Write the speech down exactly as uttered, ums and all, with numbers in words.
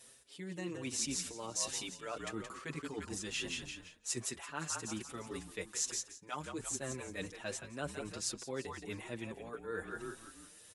Here then we see philosophy brought to a critical position, since it has to be firmly fixed, notwithstanding that it has nothing to support it in heaven or earth.